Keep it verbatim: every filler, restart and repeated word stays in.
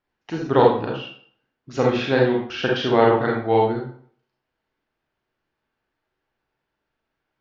Czy zbrodniarz w zamyśleniu przeczyła ruchem głowy?